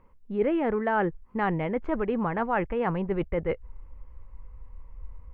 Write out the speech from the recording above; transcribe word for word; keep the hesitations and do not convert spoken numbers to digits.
இறை அருளால் நான் நினைச்சபடி மண வாழ்க்கை அமைந்துவிட்டது.